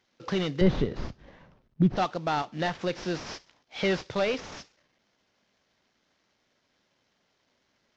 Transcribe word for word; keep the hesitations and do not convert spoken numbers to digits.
cleaning dishes. We talk about Netflix's His Place.